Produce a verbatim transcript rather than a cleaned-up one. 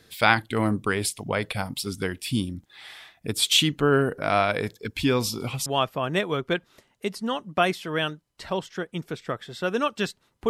facto embrace the Whitecaps as their team. It's cheaper. Uh, it appeals Wi-Fi network, but it's not based around Telstra infrastructure. So they're not just